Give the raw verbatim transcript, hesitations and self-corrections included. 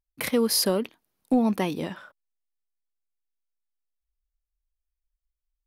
créosol ou en tailleur.